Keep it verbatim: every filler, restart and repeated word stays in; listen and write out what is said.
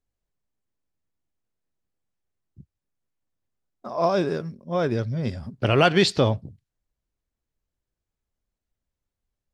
Ay, Dios, ay, Dios mío. ¿Pero lo has visto?